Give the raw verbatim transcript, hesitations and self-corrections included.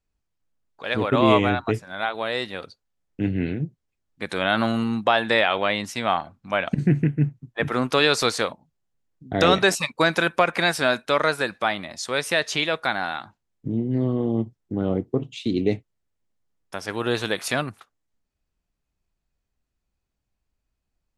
¿Cuál es Muy joroba para pendiente. almacenar agua ellos? Ujú. Que tuvieran un balde de agua ahí encima. Bueno, le pregunto yo, socio, Hágale. ¿dónde se encuentra el Parque Nacional Torres del Paine? ¿Suecia, Chile o Canadá? No, me voy por Chile. ¿Está seguro de su elección?